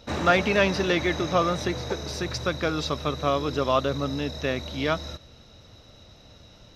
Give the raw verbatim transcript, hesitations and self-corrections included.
निन्यानवे से लेकर दो हज़ार छह तक का जो सफ़र था वो जवाद अहमद ने तय किया।